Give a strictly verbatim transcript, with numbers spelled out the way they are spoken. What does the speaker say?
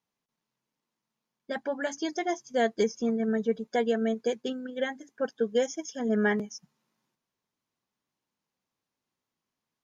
La población de la ciudad desciende mayoritariamente de inmigrantes portugueses y alemanes.